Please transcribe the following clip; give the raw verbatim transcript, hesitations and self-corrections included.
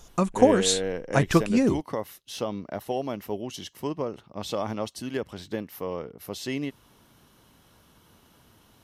Of course, øh, I took you. Durkov, som er formand for russisk fodbold, og så er han også tidligere præsident for, for Zenit.